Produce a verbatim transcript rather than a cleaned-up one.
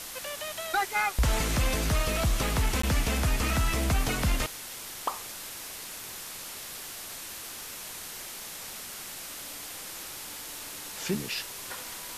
Back out! Finish.